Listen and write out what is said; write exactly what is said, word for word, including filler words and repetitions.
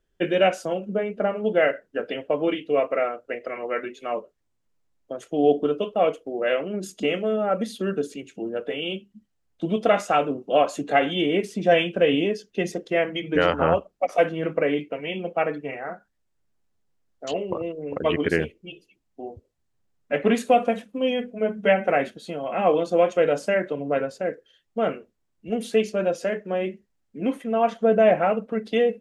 federação que vai entrar no lugar. Já tem um favorito lá pra, pra entrar no lugar do Edinaldo. Então, tipo, loucura total. Tipo, é um esquema absurdo, assim. Tipo, já tem tudo traçado. Ó, se cair esse, já entra esse, porque esse aqui é amigo do Edinaldo. Uhum. Passar dinheiro pra ele também, ele não para de ganhar. É um, um bagulho assim, tipo... É por isso que eu até fico meio com o meu pé atrás. Tipo assim, ó, ah, o Ancelotti vai dar certo ou não vai dar certo? Mano, não sei se vai dar certo, mas no final acho que vai dar errado, porque